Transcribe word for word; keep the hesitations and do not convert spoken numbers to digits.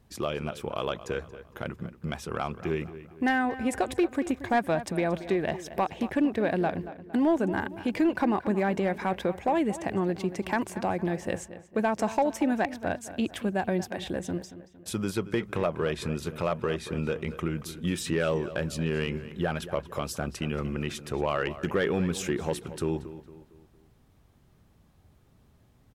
slide, and that's what I like to kind of mess around doing. Now, he's got to be pretty clever to be able to do this, but he couldn't do it alone. And more than that, he couldn't come up with the idea of how to apply this technology to cancer diagnosis without a whole team of experts, each with their own specialisms. So there's a big collaboration. There's a collaboration that includes U C L Engineering, Yanis Papakonstantinou and Manish Tiwari, the Great Ormond Street Hospital,